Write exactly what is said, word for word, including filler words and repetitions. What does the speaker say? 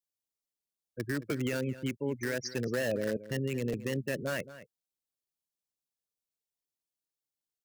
A group of young people dressed in red are attending an event at night.